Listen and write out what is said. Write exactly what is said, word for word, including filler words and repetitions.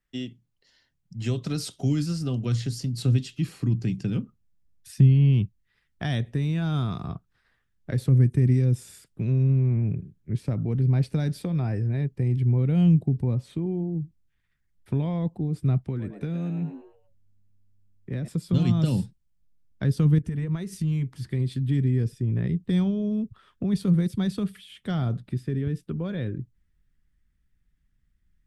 E de outras coisas, não gosto assim de sorvete de fruta, entendeu? Sim. É, tem a, as sorveterias com os sabores mais tradicionais, né? Tem de morango, cupuaçu, flocos, napolitano. Essas são Não, as, então, as sorveterias mais simples, que a gente diria assim, né? E tem um, uns sorvetes mais sofisticados, que seria esse do Borelli.